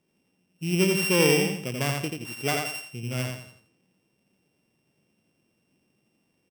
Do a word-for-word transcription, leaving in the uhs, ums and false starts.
Even so, the market is large enough.